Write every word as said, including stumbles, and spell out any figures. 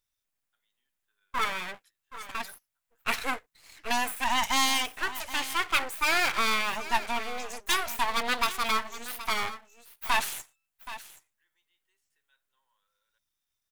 Ouais, mais c'est, euh, quand tu fais ça comme ça, euh, il y a de l'humidité ou c'est vraiment de la chaleur juste euh, proche?